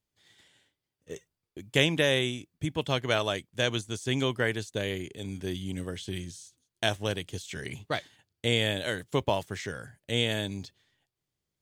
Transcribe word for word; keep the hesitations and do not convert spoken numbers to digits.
game day, people talk about like that was the single greatest day in the university's athletic history. Right. And or football for sure. And